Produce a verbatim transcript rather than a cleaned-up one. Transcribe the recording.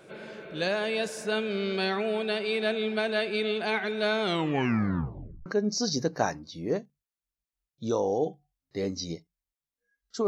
لا يسمعون إلى الملأ الأعلى 跟自己的感觉有连接。